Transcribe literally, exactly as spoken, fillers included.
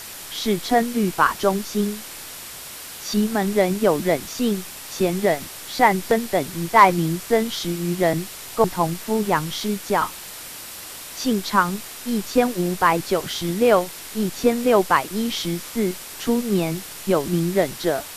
史称律法中心。其门人有忍信、贤忍、善僧等一代名僧十余人，共同敷扬施教。庆长一千五百九十六、一千六百一十四初年，有名忍者，